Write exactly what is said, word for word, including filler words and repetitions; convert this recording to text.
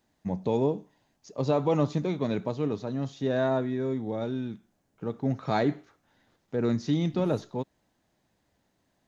como todo. O sea, bueno, siento que con el paso de los años sí ha habido igual, creo que un hype, pero en sí, en todas las cosas